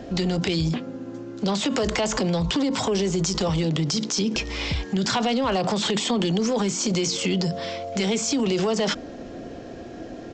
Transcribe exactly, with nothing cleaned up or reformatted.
de nos pays. Dans ce podcast, comme dans tous les projets éditoriaux de Diptyque, nous travaillons à la construction de nouveaux récits des Suds, des récits où les voix africaines